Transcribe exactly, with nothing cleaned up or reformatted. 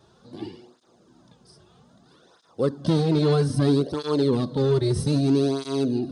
والتين والزيتون وطور سينين